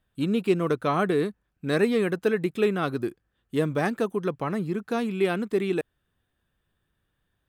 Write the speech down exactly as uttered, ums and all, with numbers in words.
இன்னிக்கு என்னோட கார்டு நறைய இடத்துல டிக்லைன் ஆகுது, என் பேங்க் அக்கவுண்ட்ல பணம் இருக்கா இல்லையான்னு தெரியல.